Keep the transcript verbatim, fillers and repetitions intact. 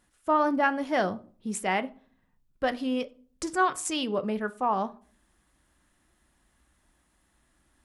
"Fallen down the hill," he said, but he did not see what made her fall.